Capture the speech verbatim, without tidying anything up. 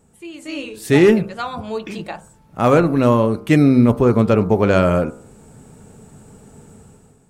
Sí, sí. ¿Sí? Empezamos muy chicas. A ver, no, ¿quién nos puede contar un poco la...